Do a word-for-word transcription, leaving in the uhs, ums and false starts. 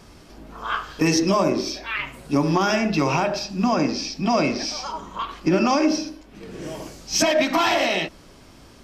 There's noise. Your mind, your heart, noise, noise. You know noise? Say, be quiet.